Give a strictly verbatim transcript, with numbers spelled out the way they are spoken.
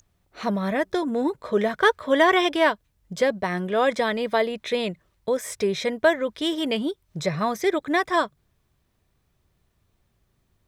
हमारा तो मुँह खुला का खुला रह गया जब बैंगलोर जाने वाली ट्रेन उस स्टेशन पर रुकी ही नहीं जहाँ उसे रुकना था।